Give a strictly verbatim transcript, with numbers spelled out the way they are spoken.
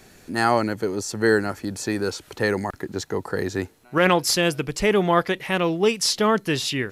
Now, and if it was severe enough, you'd see this potato market just go crazy. Reynolds says the potato market had a late start this year.